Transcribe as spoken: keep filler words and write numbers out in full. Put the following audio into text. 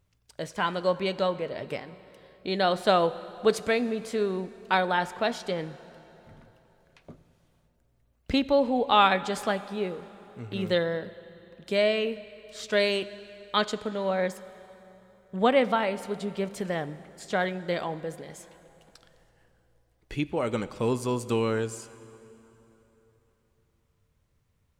It's time to go be a go-getter again. You know, so, which brings me to our last question. People who are just like you, mm-hmm. either gay, straight, entrepreneurs, what advice would you give to them starting their own business? People are going to close those doors